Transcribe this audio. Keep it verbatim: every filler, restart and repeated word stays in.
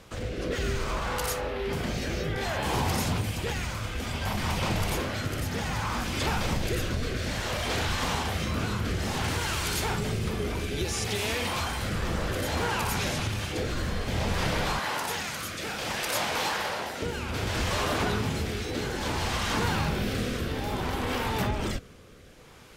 You scared?